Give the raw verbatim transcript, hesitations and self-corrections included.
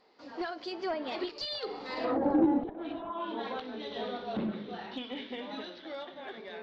No, keep doing it. His girlfriend again.